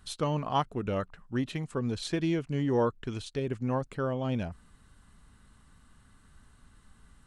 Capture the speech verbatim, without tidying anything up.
stone aqueduct reaching from the city of New York to the state of North Carolina.